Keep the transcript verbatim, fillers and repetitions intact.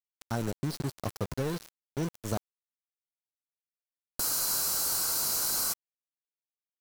eine Inschrift auf Hebräisch und